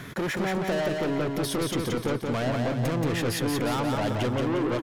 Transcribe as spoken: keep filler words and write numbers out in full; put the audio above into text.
कृष्णान तयार केलेलं तिसरं चित्रपट मध्यम यशस्वी राम राज्यमल्लू